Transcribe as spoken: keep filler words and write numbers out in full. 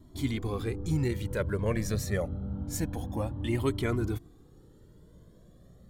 équilibrerait inévitablement les océans. C'est pourquoi les requins ne devraient